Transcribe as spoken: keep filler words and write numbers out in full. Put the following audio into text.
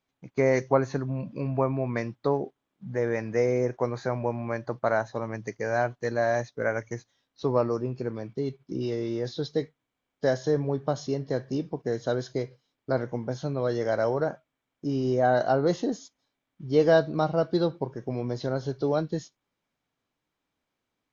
que, cuál es el, un un buen momento de vender, cuándo sea un buen momento para solamente quedártela, esperar a que su valor incremente y, y- y eso este, te hace muy paciente a ti porque sabes que la recompensa no va a llegar ahora y a, a veces llega más rápido porque como mencionaste tú antes,